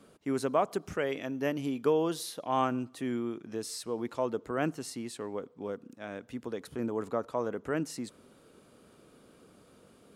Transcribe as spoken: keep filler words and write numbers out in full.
He was about to pray, and then he goes on to this, what we call the parentheses, or what, what uh, people that explain the Word of God call it a parentheses.